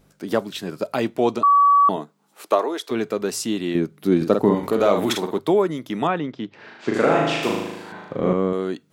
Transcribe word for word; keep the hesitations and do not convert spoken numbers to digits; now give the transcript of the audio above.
яблочный этот iPod второй, что ли, тогда серии. То есть такой, когда вышел такой тоненький, маленький, с экранчиком.